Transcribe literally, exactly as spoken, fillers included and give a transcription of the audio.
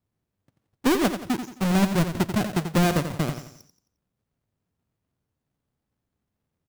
Do the kids unless you're prepared to bear the cost.